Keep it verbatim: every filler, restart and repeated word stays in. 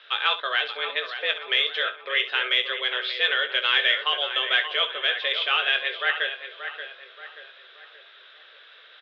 Uh, Alcaraz win his fifth major. Three-time major winner Sinner denied a hobbled Novak Djokovic a shot at his record.